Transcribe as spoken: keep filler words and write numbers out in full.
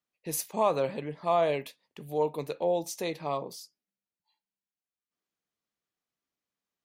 His father had been hired to work on the old State House.